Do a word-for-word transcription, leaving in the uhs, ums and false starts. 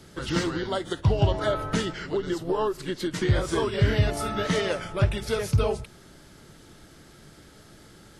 We like to call them F B when your words get you dancing. Throw your hands in the air like you just don't